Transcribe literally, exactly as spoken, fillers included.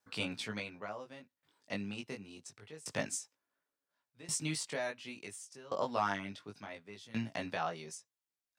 working to remain relevant and meet the needs of participants. This new strategy is still aligned with my vision and values.